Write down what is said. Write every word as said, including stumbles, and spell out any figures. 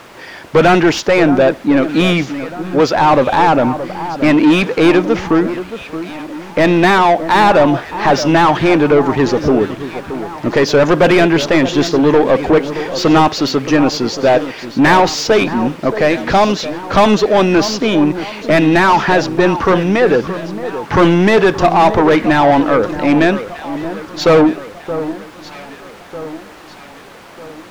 But understand that, you know, Eve was out of Adam, and Eve ate of the fruit, and now Adam has now handed over his authority. Okay, so everybody understands, just a little, a quick synopsis of Genesis, that now Satan, okay, comes, comes on the scene, and now has been permitted, permitted to operate now on earth. Amen? So,